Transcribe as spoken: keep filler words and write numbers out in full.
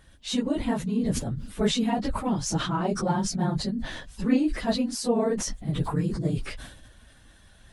She would have need of them, for she had to cross a high glass mountain, three cutting swords, and a great lake.